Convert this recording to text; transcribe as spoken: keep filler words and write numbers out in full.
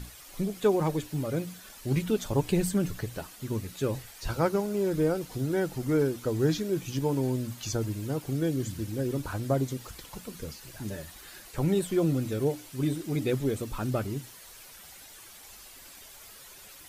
궁극적으로 하고 싶은 말은 우리도 저렇게 했으면 좋겠다 이거겠죠. 자가격리에 대한 국내 국외 그러니까 외신을 뒤집어 놓은 기사들이나 국내 뉴스들이나 이런 반발이 좀 컸던 때였습니다. 네, 격리 수용 문제로 우리 우리 내부에서 반발이